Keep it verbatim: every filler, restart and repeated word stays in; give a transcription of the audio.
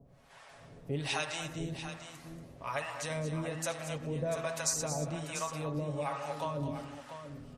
في الحديث عن جارية بن قدامة السعدي رضي الله عنه قال: